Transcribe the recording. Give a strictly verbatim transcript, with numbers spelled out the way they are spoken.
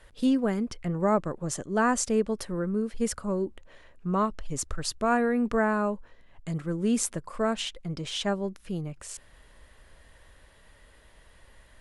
He went, and Robert was at last able to remove his coat, mop his perspiring brow, and release the crushed and dishevelled phoenix.